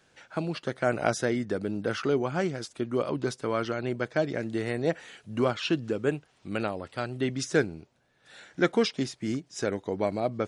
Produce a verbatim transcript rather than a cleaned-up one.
هەموو شتەکان ئاسایی دەبن. دەشڵێ وەهای هەست کردووە ئەو دەستەواژانەی بەکاریان دەهێنێ دواشت دەبن، مناڵەکان دەیبیستن. لە کۆشکی سپی سەرۆک ئۆباما بە